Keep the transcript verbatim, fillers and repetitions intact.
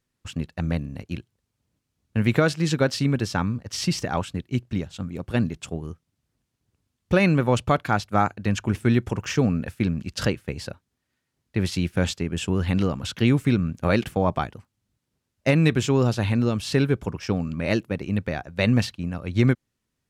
afsnit af Manden af Ild. Men vi kan også lige så godt sige med det samme, at sidste afsnit ikke bliver, som vi oprindeligt troede. Planen med vores podcast var, at den skulle følge produktionen af filmen i tre faser. Det vil sige, at første episode handlede om at skrive filmen og alt forarbejdet. Anden episode har så handlet om selve produktionen med alt, hvad det indebærer af vandmaskiner og hjemme.